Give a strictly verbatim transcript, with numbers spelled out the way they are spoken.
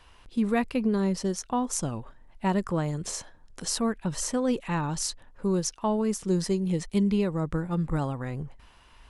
He recognizes also, at a glance, the sort of silly ass who is always losing his India rubber umbrella ring.